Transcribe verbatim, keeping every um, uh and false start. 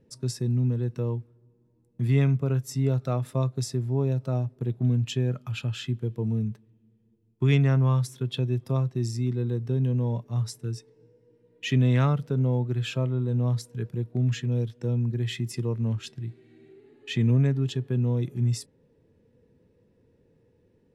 sfântească-se numele Tău. Vie împărăția Ta, facă-se voia Ta, precum în cer, așa și pe pământ. Pâinea noastră, cea de toate zilele, dă-ne-o nouă astăzi și ne iartă nouă greșalele noastre, precum și noi iertăm greșiților noștri. Și nu ne duce pe noi în ispită,